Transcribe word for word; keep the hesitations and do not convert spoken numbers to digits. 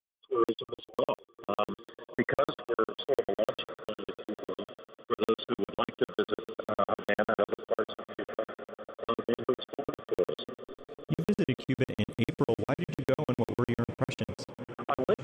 tourism as well. Um, because we're sort of a launching point, if you will, for those who would like to visit uh, Havana and other parts of Cuba, um, it was fun for us. You visited Cuba in April. Why did you go, and what were your impressions? I went